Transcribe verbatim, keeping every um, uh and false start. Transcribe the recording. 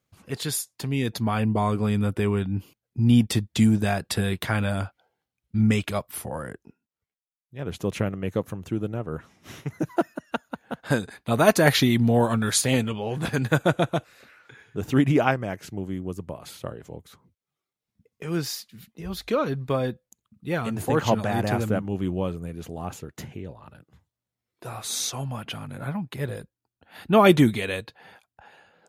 it's just, to me, it's mind-boggling that they would need to do that to kind of make up for it. Yeah, they're still trying to make up from Through the Never. Now that's actually more understandable than the three D IMAX movie was a bust. Sorry, folks. It was it was good, but yeah, and unfortunately, think how badass them, that movie was, and they just lost their tail on it. Oh, so much on it. I don't get it. No, I do get it.